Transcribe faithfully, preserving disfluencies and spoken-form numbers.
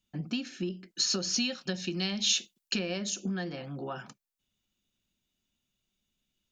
científic, Saussure defineix què és una llengua.